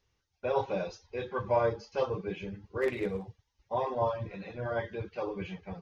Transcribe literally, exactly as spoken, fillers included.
Belfast, it provides television, radio, online and interactive television content.